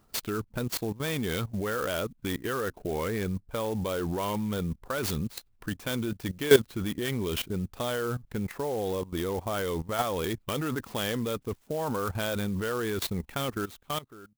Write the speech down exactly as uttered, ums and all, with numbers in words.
Pennsylvania, whereat the Iroquois, impelled by rum and presents, pretended to give to the English entire control of the Ohio Valley, under the claim that the former had in various encounters conquered